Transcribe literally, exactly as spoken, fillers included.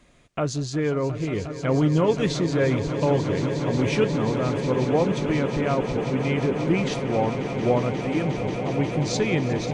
as a zero here. Now we know this is a OR gate, and we should know that for a one to be at the output, we need at least one, one at the input. And we can see in this